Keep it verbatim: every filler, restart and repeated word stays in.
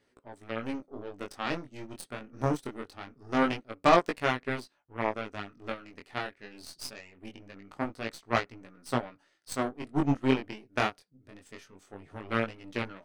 of learning all the time, you would spend most of your time learning about the characters rather than learning the characters, say, reading them in context, writing them, and so on. So it wouldn't really be that beneficial for your learning in general.